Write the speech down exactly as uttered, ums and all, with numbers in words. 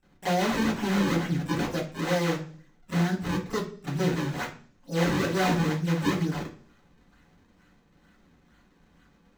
All independent people that way and to put together all the government in the video.